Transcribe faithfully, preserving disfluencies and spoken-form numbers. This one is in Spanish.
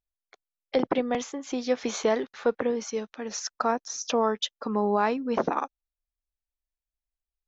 El primer sencillo oficial fue producido por Scott Storch como Why We Thought.